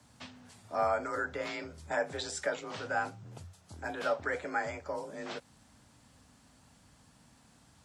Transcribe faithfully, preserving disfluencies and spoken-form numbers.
Uh, Notre Dame, I had visits scheduled for them. Ended up breaking my ankle in